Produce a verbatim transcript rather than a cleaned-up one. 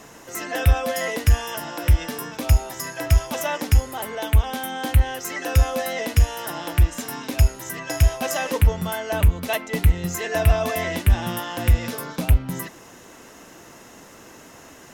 Silver